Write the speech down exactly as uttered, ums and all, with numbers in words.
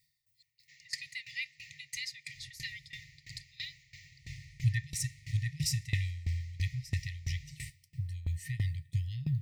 Est-ce que tu aimerais compléter ce cursus avec un doctorat ? Au départ, c'était, au départ, c'était, le, au départ, c'était l'objectif de faire un doctorat.